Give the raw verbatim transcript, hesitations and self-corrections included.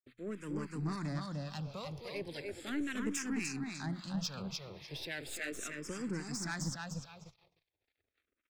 aboard the locomotive, and both were able to climb out of the train uninjured. The sheriff says a boulder the size of